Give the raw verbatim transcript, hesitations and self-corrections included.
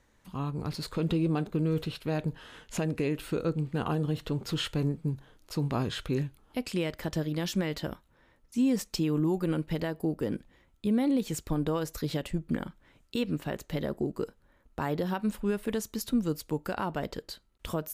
Fragen. Also es könnte jemand genötigt werden, sein Geld für irgendeine Einrichtung zu spenden, zum Beispiel. Erklärt Katharina Schmelter. Sie ist Theologin und Pädagogin. Ihr männliches Pendant ist Richard Hübner, ebenfalls Pädagoge. Beide haben früher für das Bistum Würzburg gearbeitet. Trotz